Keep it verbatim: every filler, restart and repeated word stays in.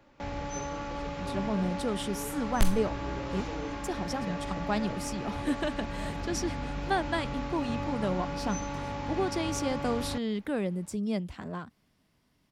之后呢就是四万六，诶，这好像什么闯关游戏哦，就是慢慢一步一步的往上。不过这一些都是个人的经验谈啦。